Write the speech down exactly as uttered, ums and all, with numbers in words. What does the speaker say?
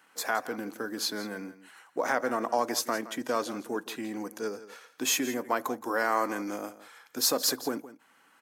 what's happened in Ferguson and what happened on August ninth, two thousand fourteen with the, the shooting of Michael Brown and the, the subsequent